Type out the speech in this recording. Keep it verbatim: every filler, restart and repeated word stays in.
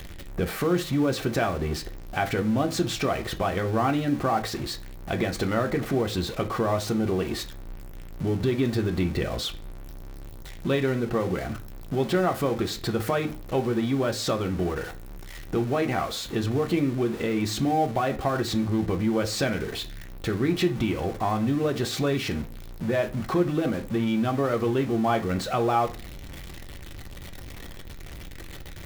the first U S fatalities after months of strikes by Iranian proxies against American forces across the Middle East. We'll dig into the details. Later in the program, we'll turn our focus to the fight over the U S southern border. The White House is working with a small bipartisan group of U S senators to reach a deal on new legislation that could limit the number of illegal migrants allowed